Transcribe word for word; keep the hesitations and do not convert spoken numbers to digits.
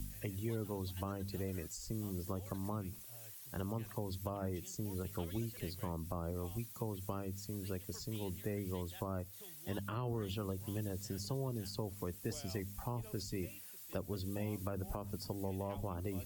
A year goes by today and it seems like a month, and a month goes by, it seems like a week has gone by, or a week goes by, it seems like a single day goes by, and hours are like minutes, and so on and so forth. This is a prophecy that was made by the Prophet sallallahu alaihi